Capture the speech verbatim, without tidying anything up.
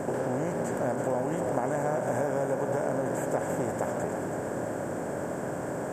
بلاني معناها هذا لابد أن يفتح فيه تحقيق.